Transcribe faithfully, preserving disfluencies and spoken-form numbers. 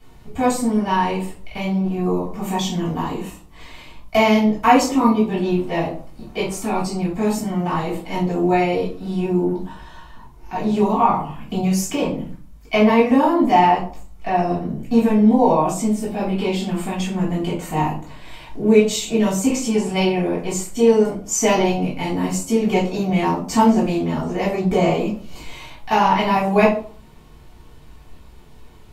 personal life and your professional life. And I strongly believe that it starts in your personal life and the way you, uh, you are in your skin. And I learned that um, even more since the publication of French Women Don't Get Fat, which, you know, six years later is still selling, and I still get email, tons of emails every day. Uh, and I've web